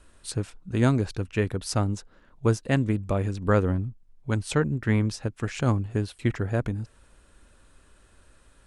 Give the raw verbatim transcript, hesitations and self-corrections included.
Joseph, the youngest of Jacob's sons, was envied by his brethren, when certain dreams had foreshown his future happiness.